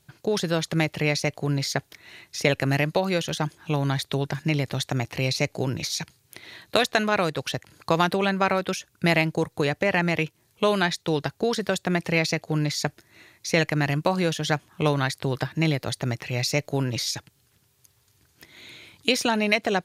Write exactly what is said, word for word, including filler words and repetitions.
kuusitoista metriä sekunnissa, Selkämeren pohjoisosa lounaistuulta neljätoista metriä sekunnissa. Toistan varoitukset. Kovan tuulen varoitus, Merenkurkku ja Perämeri, lounaistuulta kuusitoista metriä sekunnissa, Selkämeren pohjoisosa lounaistuulta neljätoista metriä sekunnissa. Islannin etelä